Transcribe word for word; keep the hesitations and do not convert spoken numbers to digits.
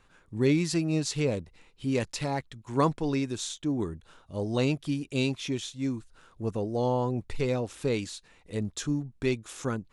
Raising his head, he attacked grumpily the steward, a lanky, anxious youth with a long, pale face and two big front